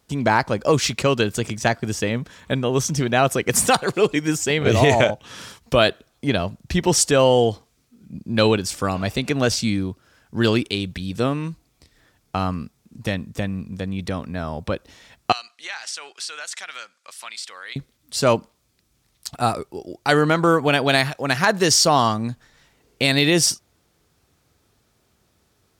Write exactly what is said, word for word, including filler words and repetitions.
back, like, oh, she killed it. It's like exactly the same. And they'll listen to it now. It's like, it's not really the same at yeah. all. But, you know, people still know what it's from. I think unless you really A B them, um, then then then you don't know. But um, yeah, so so that's kind of a, a funny story. So uh, I remember when I when I when I had this song, and it is